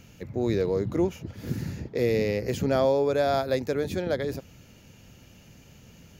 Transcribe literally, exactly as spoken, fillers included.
Puy de Godoy Cruz. Eh, es una obra, la intervención en la calle